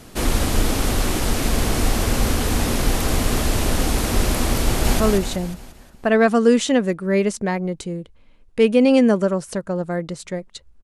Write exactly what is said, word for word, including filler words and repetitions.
Revolution, but a revolution of the greatest magnitude, beginning in the little circle of our district.